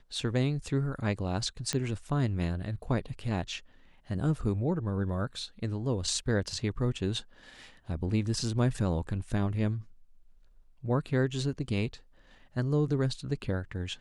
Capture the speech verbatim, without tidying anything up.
surveying through her eyeglass, considers a fine man and quite a catch, and of whom Mortimer remarks, in the lowest spirits as he approaches, "I believe this is my fellow, confound him." More carriages at the gate, and lo, the rest of the characters,